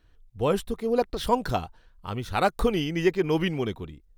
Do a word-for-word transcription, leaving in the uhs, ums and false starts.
বয়স তো কেবল একটা সংখ্যা। আমি সারাক্ষণই নিজেকে নবীন মনে করি।